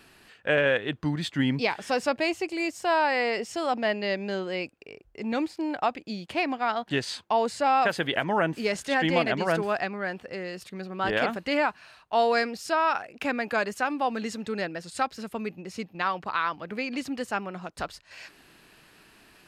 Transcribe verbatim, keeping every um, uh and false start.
uh, et booty stream. Ja, så, så basically så uh, sidder man uh, med uh, numsen op i kameraet. Yes. Og så... Her ser vi Amaranth. Yes, det her det er en af de store Amaranth-streamere, uh, som er meget yeah. kendt for det her. Og um, så kan man gøre det samme, hvor man ligesom donerer en masse subs, og så får man sit navn på armen. Og du ved, ligesom det samme under Hot Tops.